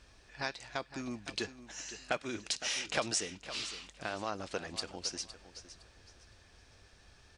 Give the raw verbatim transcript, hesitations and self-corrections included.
How, how boobed, how boobed comes in. Um, I love the names of horses.